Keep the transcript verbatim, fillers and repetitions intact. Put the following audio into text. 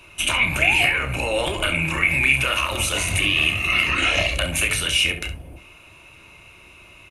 Don't be here, Paul, and bring me the house's deed. And fix the ship.